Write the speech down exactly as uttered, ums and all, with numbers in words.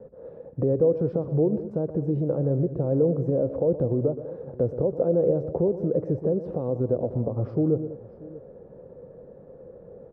Der Deutsche Schachbund zeigte sich in einer Mitteilung sehr erfreut darüber, dass trotz einer erst kurzen Existenzphase der Offenbacher Schule